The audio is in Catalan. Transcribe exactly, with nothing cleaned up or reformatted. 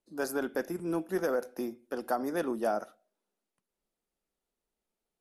Des del petit nucli de Bertí, pel camí de l'Ullar.